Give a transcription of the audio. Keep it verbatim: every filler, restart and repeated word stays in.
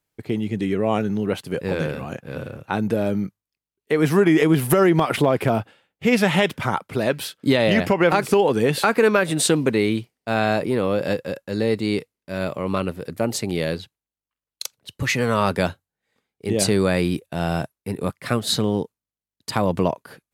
and you can do your iron and all the rest of it yeah, on it, right? Yeah. And um, it was really, it was very much like a, here's a head pat, plebs. Yeah, yeah. You probably haven't I, thought of this. I can imagine somebody, uh, you know, a, a lady uh, or a man of advancing years, is pushing an Aga into yeah. a uh, into a council tower block